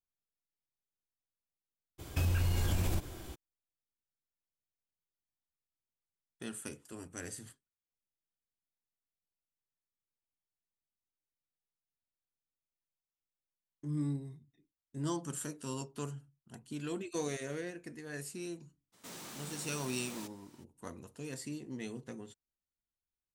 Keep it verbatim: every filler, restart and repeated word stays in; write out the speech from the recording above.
Perfecto, me parece. Mm, no, perfecto, doctor. Aquí lo único que, a ver, ¿qué te iba a decir? No sé si hago bien. Cuando estoy así, me gusta consultar.